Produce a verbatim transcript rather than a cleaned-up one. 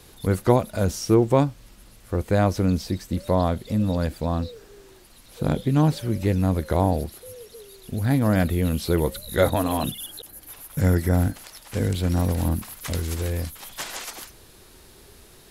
We've got a silver for one thousand sixty-five in the left lung. So it'd be nice if we get another gold. We'll hang around here and see what's going on. There we go. There is another one over there.